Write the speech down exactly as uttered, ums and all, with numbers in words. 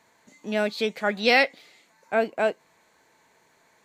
no shade card yet. Uh, uh,